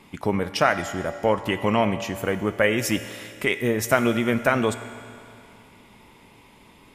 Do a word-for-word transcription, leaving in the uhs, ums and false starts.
commerciali, sui rapporti economici fra i due paesi che eh, stanno diventando